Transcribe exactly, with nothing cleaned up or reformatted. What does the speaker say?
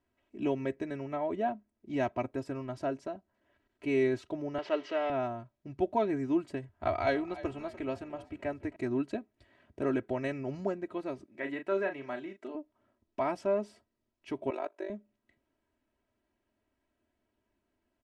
lo meten en una olla y aparte hacen una salsa que es como una salsa un poco agridulce. A- Hay unas personas que lo hacen más picante que dulce, pero le ponen un buen de cosas. Galletas de animalito, pasas, chocolate.